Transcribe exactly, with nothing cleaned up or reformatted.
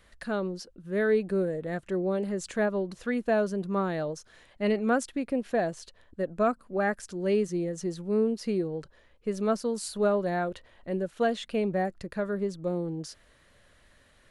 comes very good after one has traveled three thousand miles, and it must be confessed that Buck waxed lazy as his wounds healed. His muscles swelled out, and the flesh came back to cover his bones.